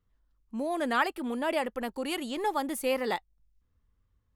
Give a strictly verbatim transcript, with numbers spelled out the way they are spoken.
மூணு நாளைக்கு முன்னாடி அனுப்புன கூரியர் இன்னும் வந்து சேரல.